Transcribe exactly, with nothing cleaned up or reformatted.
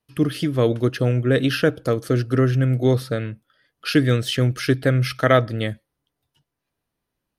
Szturchiwał go ciągle i szeptał coś groźnym głosem, krzywiąc się przytem szkaradnie.